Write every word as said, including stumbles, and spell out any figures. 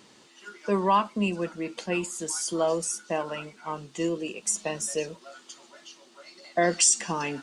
The Rockne would replace the slow spelling on duly expensive Erskine.